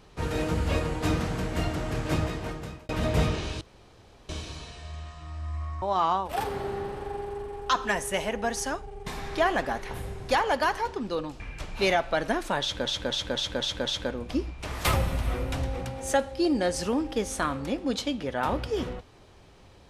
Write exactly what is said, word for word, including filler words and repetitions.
ओ आओ, अपना जहर बरसाओ। क्या लगा था, क्या लगा था तुम दोनों? मेरा पर्दाफाश कश कश कश कश कश करोगी, सबकी नजरों के सामने मुझे गिराओगी।